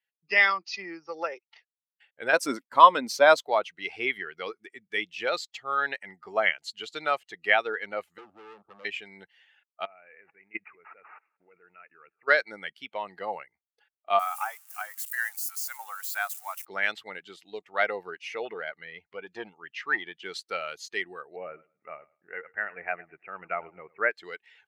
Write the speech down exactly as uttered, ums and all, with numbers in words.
down to the lake. And that's a common Sasquatch behavior. They'll, they just turn and glance, just enough to gather enough visual information uh, as they need to assess whether or not you're a threat, and then they keep on going. Uh, I, I experienced a similar Sasquatch glance when it just looked right over its shoulder at me, but it didn't retreat. It just uh, stayed where it was, uh, apparently having determined I was no threat to it.